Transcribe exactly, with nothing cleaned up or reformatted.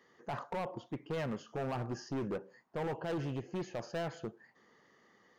copos pequenos com larvicida. Então, locais de difícil acesso,